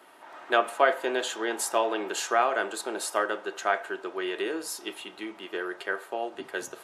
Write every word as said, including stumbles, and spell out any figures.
Now before I finish reinstalling the shroud, I'm just going to start up the tractor the way it is. If you do, be very careful because the